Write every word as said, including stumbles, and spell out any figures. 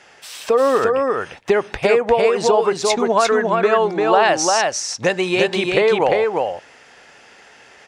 Third, Third their payroll, their payroll is over two hundred mil less, less than the Yankee, than the Yankee payroll. payroll.